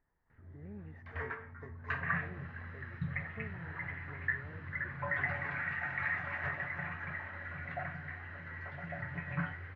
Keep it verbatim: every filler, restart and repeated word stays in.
L'industrie automobile est le premier employeur du pays.